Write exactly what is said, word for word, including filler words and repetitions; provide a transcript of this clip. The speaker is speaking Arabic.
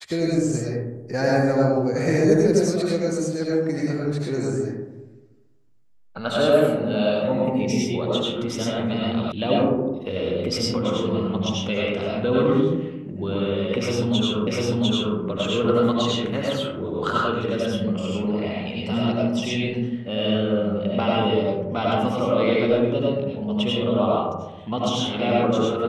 مشكلة دي ازاي؟ يعني لو هي دي كانت مشكلة، بس مش شايف ممكن يحل المشكلة ازاي. انا شايف ان آه، ممكن يسيبوا انشيلوتي سنه كمان، أو لو آه، كسب برشلونه الماتش الجاي بتاع الدوري، وكسب ماتش كسب ماتش برشلونه في ماتش الكاس وخد الكاس من برشلونه. يعني انت عندك ماتشين آه، بعد بعد فتره قريبه جدا، الماتشين ورا بعض. ماتش هيلاعب برشلونه في